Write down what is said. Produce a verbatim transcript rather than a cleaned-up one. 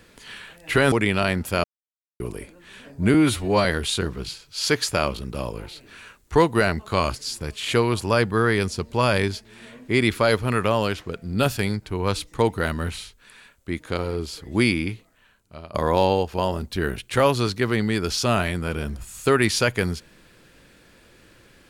Trend forty-nine thousand dollars. Newswire service, six thousand dollars. Program costs, that shows, library, and supplies, eight thousand five hundred dollars, but nothing to us programmers because we uh, are all volunteers. Charles is giving me the sign that in thirty seconds